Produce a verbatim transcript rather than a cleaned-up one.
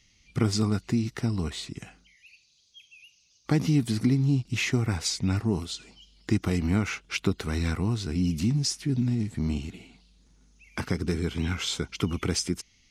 про золотые колосья. Поди взгляни еще раз на розы. Ты поймешь, что твоя роза единственная в мире. А когда вернешься, чтобы проститься